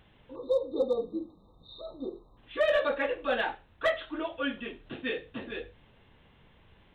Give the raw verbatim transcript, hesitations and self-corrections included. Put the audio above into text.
Uzun geberdik. Şimdi şöyle bakalım bana. Kaç kilo öldün?